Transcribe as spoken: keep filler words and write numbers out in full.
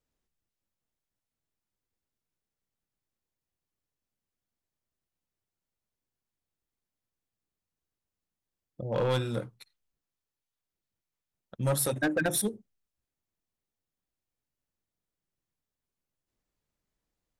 واقول لك مرسى دهب نفسه.